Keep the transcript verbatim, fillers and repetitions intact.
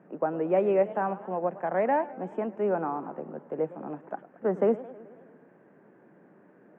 Y cuando ya llegué, estábamos como por carrera, me siento y digo, no, no tengo el teléfono, no está. Pensé que